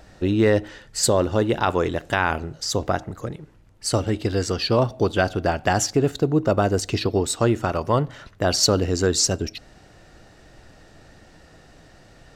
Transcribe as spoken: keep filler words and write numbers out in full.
روی سالهای اوایل قرن صحبت میکنیم. سالهایی که رضا شاه قدرت رو در دست گرفته بود و بعد از کش و قوس‌های فراوان در سال هزار و سیصد